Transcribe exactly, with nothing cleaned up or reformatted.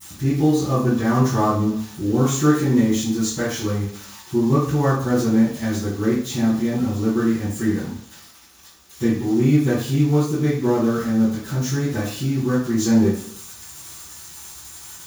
peoples of the downtrodden, war-stricken nations especially, who look to our president as the great champion of liberty and freedom. They believe that he was the big brother and that the country that he represented